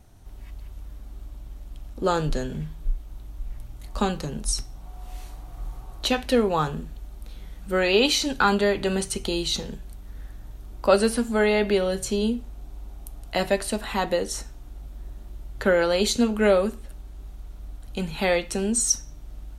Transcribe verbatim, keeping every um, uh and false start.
London. Contents. Chapter one. Variation under domestication. Causes of variability. Effects of habit. Correlation of growth. Inheritance.